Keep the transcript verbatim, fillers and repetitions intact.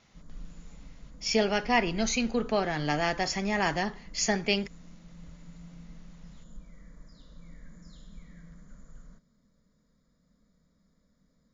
Si el becari no s'incorpora en la data assenyalada, s'entén que